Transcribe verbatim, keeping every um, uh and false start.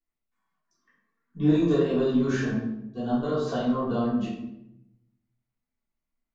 During their evolution, the number of cynodont